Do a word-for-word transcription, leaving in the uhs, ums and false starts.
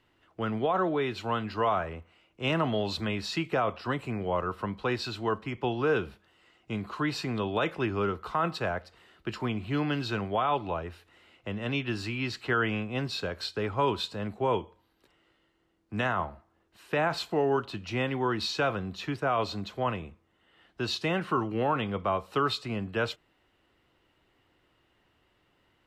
When waterways run dry, animals may seek out drinking water from places where people live, increasing the likelihood of contact between humans and wildlife and any disease-carrying insects they host, end quote. Now, fast forward to January seventh, two thousand twenty. The Stanford warning about thirsty and desperate